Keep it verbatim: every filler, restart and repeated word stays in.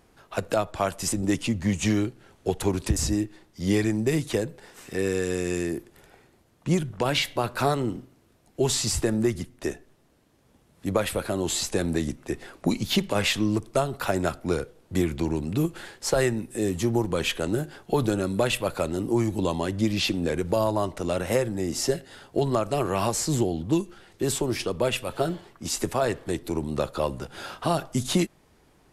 Hatta partisindeki gücü, otoritesi yerindeyken e, bir başbakan o sistemde gitti. Bir başbakan o sistemde gitti. Bu iki başlılıktan kaynaklı bir durumdu. Sayın e, Cumhurbaşkanı o dönem başbakanın uygulama, girişimleri, bağlantıları her neyse onlardan rahatsız oldu ve sonuçta başbakan istifa etmek durumunda kaldı. Ha iki